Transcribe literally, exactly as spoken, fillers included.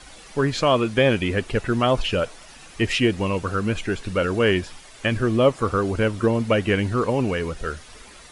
for he saw that vanity had kept her mouth shut, if she had won over her mistress to better ways, and her love for her would have grown by getting her own way with her.